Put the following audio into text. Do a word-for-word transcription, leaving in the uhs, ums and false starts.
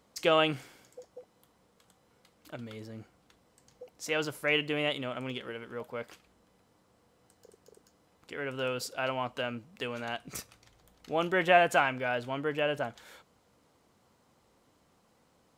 It's going. Amazing. See, I was afraid of doing that. You know what? I'm going to get rid of it real quick. Get rid of those. I don't want them doing that. One bridge at a time, guys. One bridge at a time.